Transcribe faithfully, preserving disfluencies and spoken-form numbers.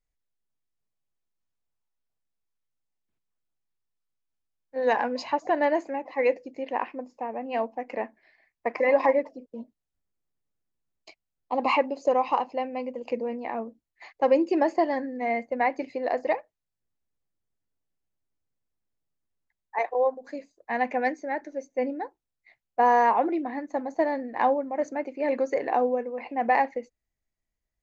لا، مش حاسة ان انا سمعت حاجات كتير لأحمد السعداني او فاكرة فاكرة له حاجات كتير. انا بحب بصراحة افلام ماجد الكدواني قوي. طب انتي مثلا سمعتي الفيل الازرق؟ أي، هو مخيف، انا كمان سمعته في السينما. فعمري ما هنسى مثلا اول مرة سمعت فيها الجزء الاول واحنا بقى في